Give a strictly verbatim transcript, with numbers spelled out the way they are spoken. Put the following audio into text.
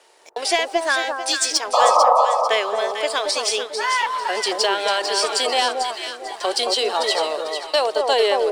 我们现在非常积极抢分，对我们非常有信心。很紧张啊，就是尽量投进去好球。对我的队员。